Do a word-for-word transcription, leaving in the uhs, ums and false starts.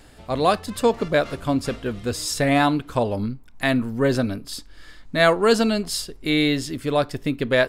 I'd like to talk about the concept of the sound column and resonance. Now, resonance is, if you like to think about